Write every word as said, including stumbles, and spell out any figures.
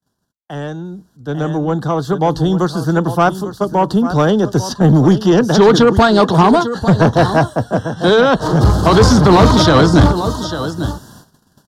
And the number and one college football team versus the number five football, football team playing at the same weekend. Georgia are playing Oklahoma? Oh, this is the local show, isn't it? The local show, isn't it?